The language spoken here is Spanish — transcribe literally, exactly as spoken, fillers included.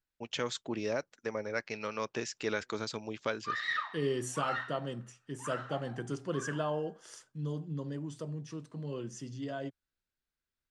mucha oscuridad, de manera que no notes que las cosas son muy falsas. Exactamente, exactamente. Entonces, por ese lado, no, no me gusta mucho como el C G I